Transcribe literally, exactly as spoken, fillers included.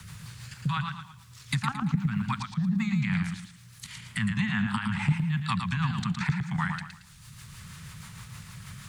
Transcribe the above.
But if I'm given what's said to be a gift, and then I'm handed a bill to pay for it,